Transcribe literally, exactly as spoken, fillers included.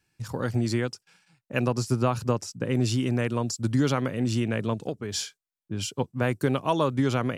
georganiseerd. En dat is de dag dat de energie in Nederland, de duurzame energie in Nederland op is. Dus wij kunnen alle duurzame